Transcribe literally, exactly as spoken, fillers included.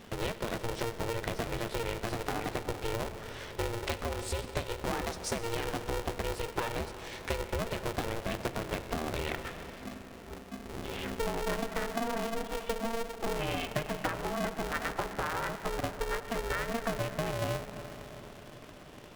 Proyecto de función pública y servicio civil presentado al Ejecutivo, en qué consiste y cuáles serían los puntos principales que incluye justamente este proyecto de ley. Bueno, Ricardo, en hicimos, eh, presentamos la semana pasada al Congreso Nacional el proyecto de ley